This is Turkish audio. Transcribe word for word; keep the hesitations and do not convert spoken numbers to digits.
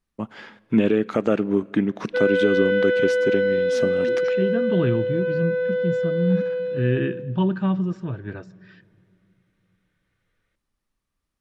Ama nereye kadar bu günü kurtaracağız onu da kestiremiyor insan Bu artık. şeyden dolayı oluyor. Bizim Türk insanının e, balık hafızası var biraz.